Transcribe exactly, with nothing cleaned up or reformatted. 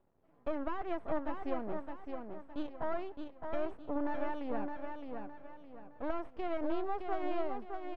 en varias ocasiones, y hoy es una realidad. Los que venimos a Dios